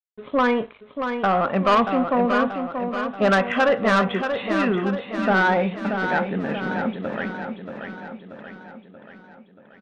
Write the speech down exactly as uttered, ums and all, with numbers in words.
plank uh, embossing folder, and I cut it down to two by, I forgot the measurement, I'm sorry.